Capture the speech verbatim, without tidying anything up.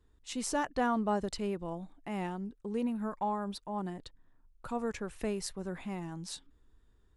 She sat down by the table and, leaning her arms on it, covered her face with her hands.